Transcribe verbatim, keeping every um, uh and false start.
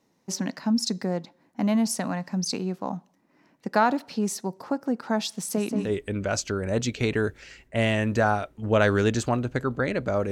when it comes to good and innocent when it comes to evil. The God of peace will quickly crush the Satan. The investor and educator. And uh, what I really just wanted to pick her brain about